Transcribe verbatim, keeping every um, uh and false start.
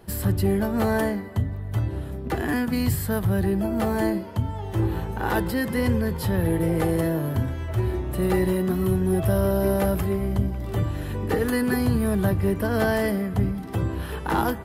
सजना है मैं भी सवरना है, अज दिन चढ़िया तेरे नाम दा वे, दिल नहीं लगता है वे।